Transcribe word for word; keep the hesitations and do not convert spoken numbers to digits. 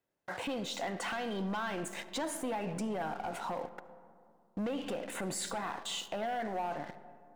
pinched and tiny minds, just the idea of hope. Make it from scratch, air and water.